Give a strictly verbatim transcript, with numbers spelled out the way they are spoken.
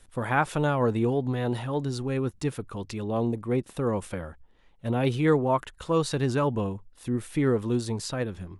For half an hour the old man held his way with difficulty along the great thoroughfare, and I here walked close at his elbow through fear of losing sight of him.